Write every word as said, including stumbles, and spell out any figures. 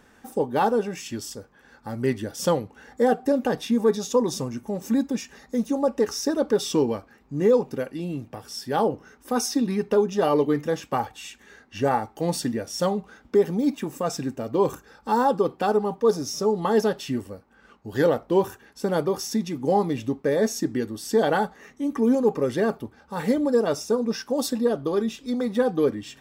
Afogar a justiça. A mediação é a tentativa de solução de conflitos em que uma terceira pessoa, neutra e imparcial, facilita o diálogo entre as partes. Já a conciliação permite o facilitador a adotar uma posição mais ativa. O relator, senador Cid Gomes, do P S B do Ceará, incluiu no projeto a remuneração dos conciliadores e mediadores,